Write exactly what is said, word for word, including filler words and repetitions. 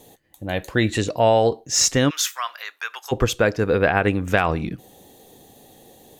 and I preach is all stems from a biblical perspective of adding value.